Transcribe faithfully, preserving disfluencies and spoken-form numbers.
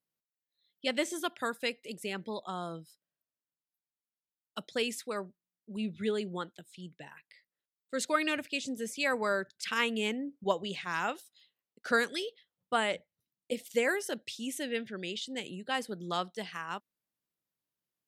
Yeah, this is a perfect example of a place where we really want the feedback. For scoring notifications this year, we're tying in what we have currently, but if there's a piece of information that you guys would love to have,